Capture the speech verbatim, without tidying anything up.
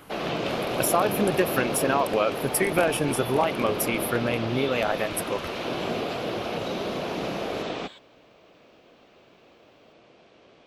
Aside from the difference in artwork, the two versions of Leitmotif remain nearly identical.